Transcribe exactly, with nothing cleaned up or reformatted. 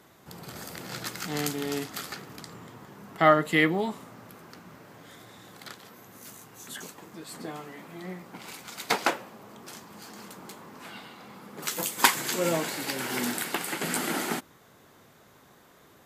and a power cable. Let's go put this down right here. What else is there?